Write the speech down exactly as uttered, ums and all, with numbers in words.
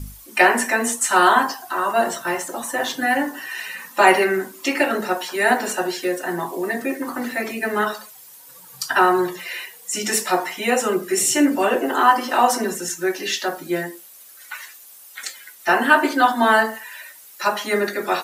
ganz, ganz zart, aber es reißt auch sehr schnell. Bei dem dickeren Papier, das habe ich hier jetzt einmal ohne Blütenkonfetti gemacht, ähm, sieht das Papier so ein bisschen wolkenartig aus und es ist wirklich stabil. Dann habe ich nochmal Papier mitgebracht,